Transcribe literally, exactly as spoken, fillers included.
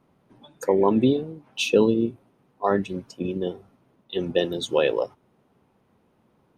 Colombia, Chile, Argentina and Venezuela.